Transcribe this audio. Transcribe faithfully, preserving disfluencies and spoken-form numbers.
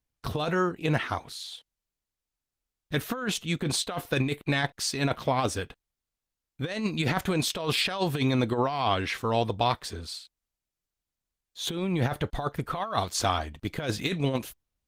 Clutter in a house. At first, you can stuff the knickknacks in a closet. Then you have to install shelving in the garage for all the boxes. Soon you have to park the car outside because it won't